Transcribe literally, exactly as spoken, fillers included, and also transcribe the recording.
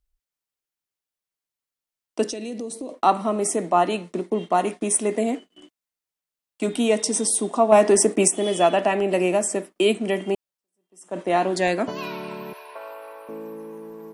तो चलिए दोस्तों, अब हम इसे बारीक बिल्कुल बारीक पीस लेते हैं। क्योंकि ये अच्छे से सूखा हुआ है तो इसे पीसने में ज़्यादा टाइम नहीं लगेगा, सिर्फ एक मिनट में पीस कर तैयार हो जाएगा।